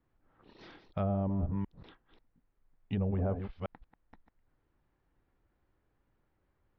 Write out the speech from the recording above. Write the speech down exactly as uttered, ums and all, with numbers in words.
Um, you know, we have